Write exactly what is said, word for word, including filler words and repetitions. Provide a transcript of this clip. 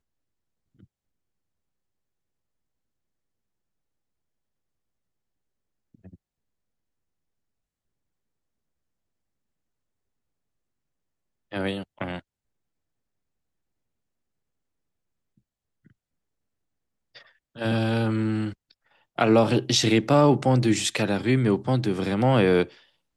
Ah oui. Mhm. Euh, alors, j'irai pas au point de jusqu'à la rue, mais au point de vraiment, euh,